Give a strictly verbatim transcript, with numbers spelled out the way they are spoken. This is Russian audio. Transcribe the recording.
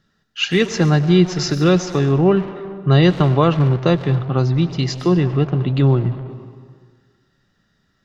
Швеция надеется сыграть свою роль на этом важном этапе развития истории в этом регионе.